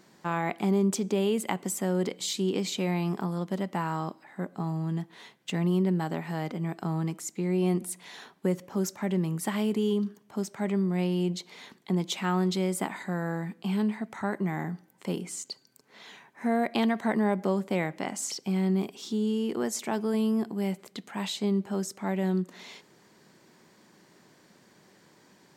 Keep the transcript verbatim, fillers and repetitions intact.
And in today's episode, she is sharing a little bit about her own journey into motherhood and her own experience with postpartum anxiety, postpartum rage, and the challenges that her and her partner faced. Her and her partner are both therapists, and he was struggling with depression postpartum.